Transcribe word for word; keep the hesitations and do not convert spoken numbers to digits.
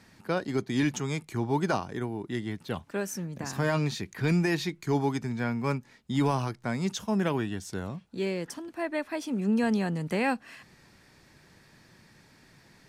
그러니까 이것도 일종의 교복이다 이러고 얘기했죠. 그렇습니다. 서양식, 근대식 교복이 등장한 건 이화학당이 처음이라고 얘기했어요. 예, 천팔백팔십육 년이었는데요.